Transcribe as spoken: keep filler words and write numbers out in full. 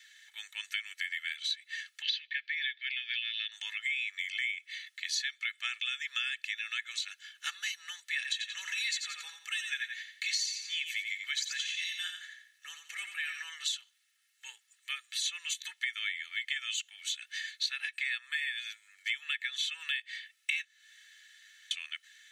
con contenuti diversi. Posso capire quello della Lamborghini lì, che sempre parla di macchine, una cosa a me non piace, non riesco a comprendere che significhi questa scena, non proprio non lo so. Boh, sono stupido io, vi chiedo scusa. Sarà che a me di una canzone è